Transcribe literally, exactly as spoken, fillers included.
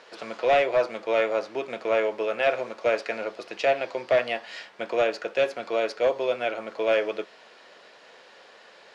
Миколаївгаз, Миколаївгазбуд, Миколаївобленерго, Миколаївська енергопостачальна компанія, Миколаївська ТЕЦ, Миколаївська обленерго, Миколаївводо.